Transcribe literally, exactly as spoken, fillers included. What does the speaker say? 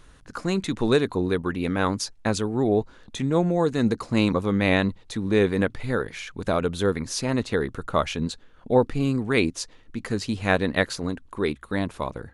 The claim to political liberty amounts, as a rule, to no more than the claim of a man to live in a parish without observing sanitary precautions or paying rates because he had an excellent great-grandfather.